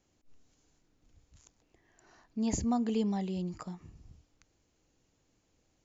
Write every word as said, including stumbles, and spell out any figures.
не смогли маленько